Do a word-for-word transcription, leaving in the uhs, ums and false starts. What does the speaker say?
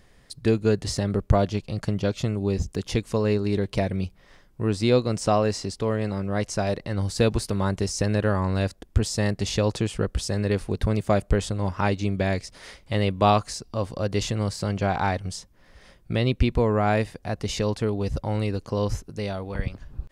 Do Good December Project in conjunction with the Chick-fil-A Leader Academy. Rocio Gonzalez, historian on right side, and Jose Bustamante, senator on left, present the shelter's representative with twenty-five personal hygiene bags and a box of additional sun-dry items. Many people arrive at the shelter with only the clothes they are wearing.